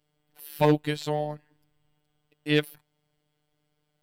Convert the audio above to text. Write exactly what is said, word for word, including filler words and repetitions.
focus on. If